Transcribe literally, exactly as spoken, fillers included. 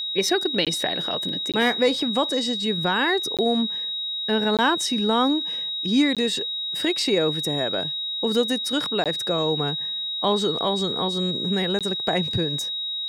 is ook het meest veilige alternatief. Maar weet je, wat is het je waard om een relatie lang hier dus frictie over te hebben? Of dat dit terug blijft komen als een, als een, als een nee, letterlijk pijnpunt?